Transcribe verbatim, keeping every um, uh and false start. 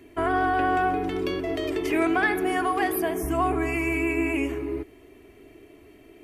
She reminds me of a West Side Story.